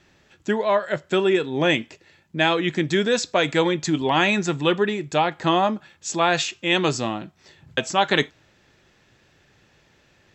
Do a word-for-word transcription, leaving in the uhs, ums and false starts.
through our affiliate link. Now, you can do this by going to lionsofliberty.com slash Amazon. It's not going to